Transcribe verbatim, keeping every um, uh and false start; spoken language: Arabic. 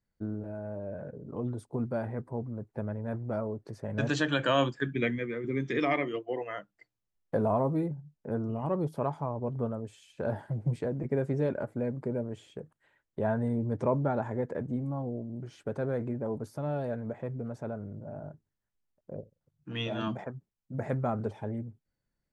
الاولد سكول بقى، هيب هوب من الثمانينات بقى انت والتسعينات. شكلك اه بتحب الاجنبي قوي. طب انت ايه العربي اخباره معاك؟ العربي مم. العربي بصراحة برضه أنا مش مش قد كده في زي الأفلام كده، مش يعني متربي على حاجات قديمة ومش بتابع جديد أوي. بس أنا يعني بحب مثلا، آه، مين يعني اه؟ بحب بحب عبد الحليم.